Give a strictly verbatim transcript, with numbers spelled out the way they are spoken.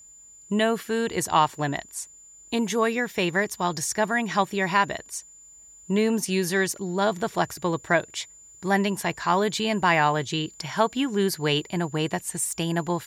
No food is off limits. Enjoy your favorites while discovering healthier habits. Noom's users love the flexible approach, blending psychology and biology to help you lose weight in a way that's sustainable